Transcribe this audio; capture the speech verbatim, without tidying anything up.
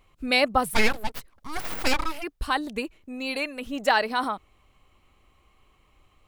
ਮੈਂ ਬਾਜ਼ਾਰ ਵਿੱਚ ਉਸ ਸੜ ਰਹੇ ਫ਼ਲ ਦੇ ਨੇੜੇ ਨਹੀਂ ਜਾ ਰਿਹਾ ਹਾਂ।